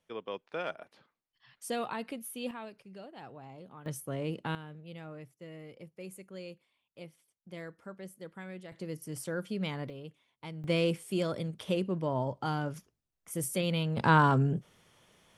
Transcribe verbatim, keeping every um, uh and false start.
feel about that? So I could see how it could go that way, honestly. Um, you know, if the if basically if their purpose, their primary objective is to serve humanity, and they feel incapable of sustaining um